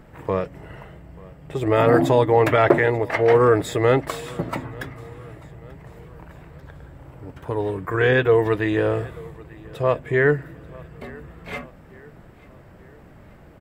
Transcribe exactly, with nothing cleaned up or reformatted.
but doesn't matter, it's all going back in with mortar and cement. We'll put a little grid over the uh, top here.